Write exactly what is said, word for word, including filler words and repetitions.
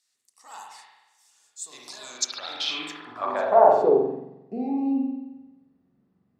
Crash. So includes crash. Okay. Crash. So any